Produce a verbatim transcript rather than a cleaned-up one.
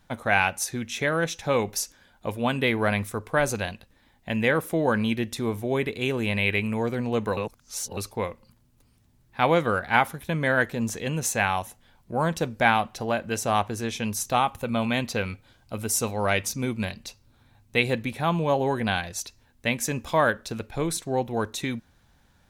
Democrats who cherished hopes of one day running for president, and therefore needed to avoid alienating Northern liberals. Close quote. However, African Americans in the South weren't about to let this opposition stop the momentum of the civil rights movement. They had become well organized, thanks in part to the post-World War Two.